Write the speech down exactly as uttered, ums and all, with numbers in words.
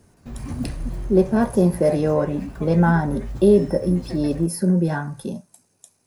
Le parti inferiori, le mani ed i piedi sono bianchi.